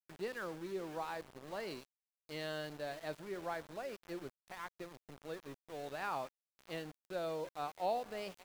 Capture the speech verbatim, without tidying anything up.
dinner, we arrived late, and uh, as we arrived late, it was packed and completely sold out. And so uh, all they